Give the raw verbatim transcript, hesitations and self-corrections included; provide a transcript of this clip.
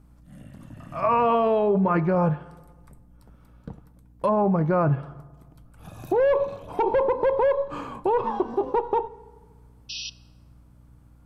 Oh my God. Oh my God.